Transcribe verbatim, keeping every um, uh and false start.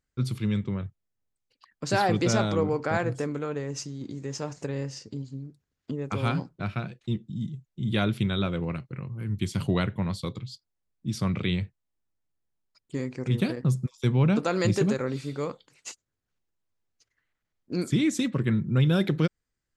el sufrimiento humano. O sea, empieza a Disfruta los provocar perros. temblores y, y desastres y, y de todo, Ajá, ¿no? ajá. Y, y, y ya al final la devora, pero empieza a jugar con nosotros y sonríe. Qué, qué Y ya, horrible. nos, nos devora y Totalmente se va. terrorífico. Mm, Sí, sí, porque no hay nada que pueda.